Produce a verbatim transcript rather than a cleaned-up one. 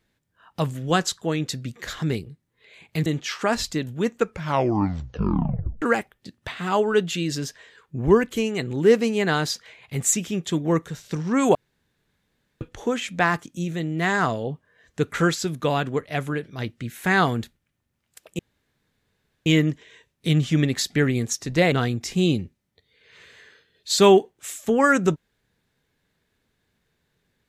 of what's going to be coming and entrusted with the power of the direct power of Jesus working and living in us and seeking to work through us to push back even now the curse of God wherever it might be found in, in human experience today. nineteen. So for the